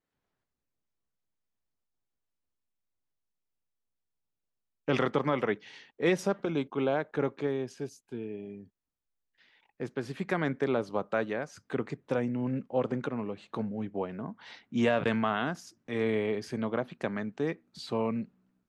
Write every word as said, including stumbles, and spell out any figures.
El Retorno del Rey. Esa película creo que es este, específicamente las batallas, creo que traen un orden cronológico muy bueno y además, eh, escenográficamente son